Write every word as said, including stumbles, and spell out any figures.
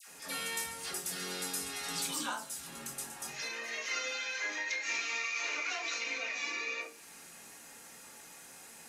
Scusa?